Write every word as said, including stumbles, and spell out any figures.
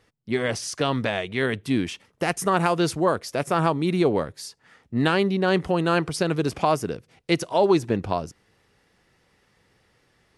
You're a scumbag. You're a douche. That's not how this works. That's not how media works. ninety-nine point nine percent of it is positive. It's always been positive.